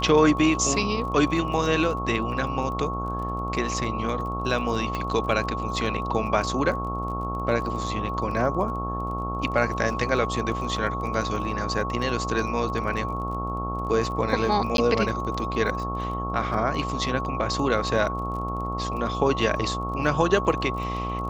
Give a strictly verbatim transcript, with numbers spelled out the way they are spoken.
hecho hoy vi un, sí. hoy vi un modelo de una moto que el señor la modificó para que funcione con basura, para que funcione con agua y para que también tenga la opción de funcionar con gasolina. O sea, tiene los tres modos de manejo. Puedes ponerle el modo de manejo que tú quieras. Ajá, y funciona con basura. O sea, es una joya. Es una joya porque